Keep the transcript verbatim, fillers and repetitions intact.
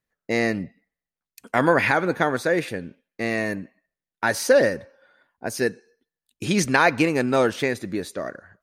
And I remember having the conversation, and I said, I said, he's not getting another chance to be a starter.